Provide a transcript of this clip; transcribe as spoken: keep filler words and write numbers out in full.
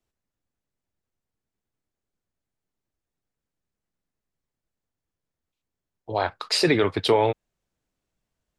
와, 확실히 그렇게 좀